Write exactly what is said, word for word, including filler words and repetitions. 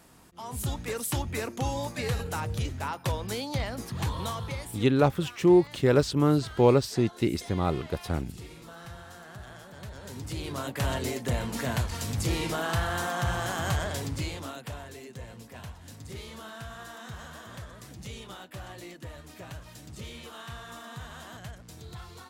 یہِ لفظ چھُ کھیلس منٛز پولس سۭتۍ تہِ استعمال گژھان۔